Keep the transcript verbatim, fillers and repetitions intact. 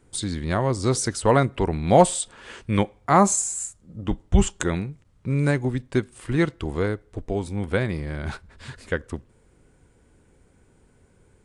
се извинява за сексуален тормоз, но аз допускам неговите флиртове, попълзновения, както